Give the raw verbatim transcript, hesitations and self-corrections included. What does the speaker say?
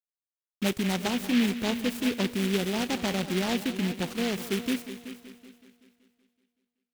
με την αβάσιμη υπόθεση ότι η Ελλάδα παραβιάζει την υποχρέωσή της